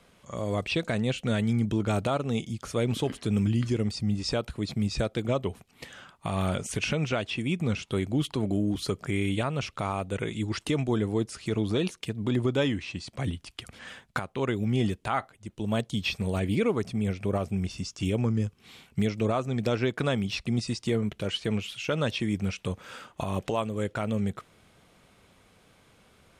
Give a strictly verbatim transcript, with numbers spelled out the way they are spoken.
вообще, конечно, они неблагодарны и к своим собственным лидерам семидесятых, восьмидесятых годов. Совершенно же очевидно, что и Густав Гусак, и Янош Кадр, и уж тем более Войцех Ярузельский — это были выдающиеся политики, которые умели так дипломатично лавировать между разными системами, между разными даже экономическими системами, потому что всем совершенно очевидно, что плановая экономика